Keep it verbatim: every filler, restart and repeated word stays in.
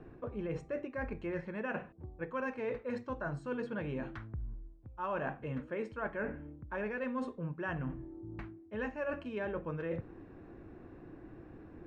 y la estética que quieres generar. Recuerda que esto tan solo es una guía. Ahora en Face Tracker agregaremos un plano. En la jerarquía lo pondré